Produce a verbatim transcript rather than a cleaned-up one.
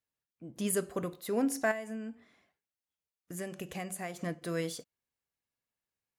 Diese Produktionsweisen sind gekennzeichnet durch